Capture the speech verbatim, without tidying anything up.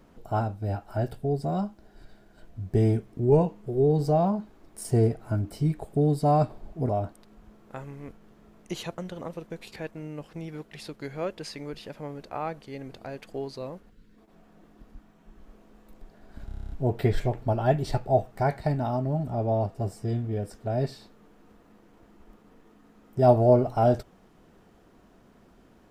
A wäre Altrosa, B Urrosa, C Antikrosa oder... Ähm, ich habe andere Antwortmöglichkeiten noch nie wirklich so gehört, deswegen würde ich einfach mal mit A gehen, mit Altrosa. Okay, ich log mal ein. Ich habe auch gar keine Ahnung, aber das sehen wir jetzt gleich. Jawohl, Alt.